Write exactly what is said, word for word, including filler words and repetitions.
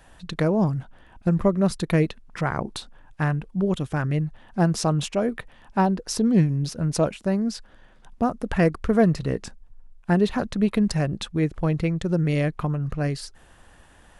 to go on and prognosticate drought and water famine and sunstroke and simoons and such things, but the peg prevented it, and it had to be content with pointing to the mere commonplace.